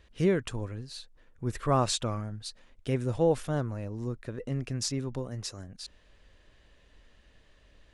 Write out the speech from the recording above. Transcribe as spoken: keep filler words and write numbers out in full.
Here Torres, with crossed arms, gave the whole family a look of inconceivable insolence.